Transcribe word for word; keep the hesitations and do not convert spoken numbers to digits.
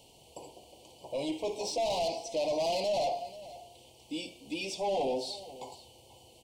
When you put this on, it's got to line up. The, these holes